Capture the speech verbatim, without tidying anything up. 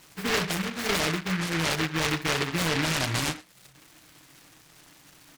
இதில் கண்டிப்பாக அடிக்கும் போது அடிக்க அடிக்க அடிக்க என்ன ஆகும்,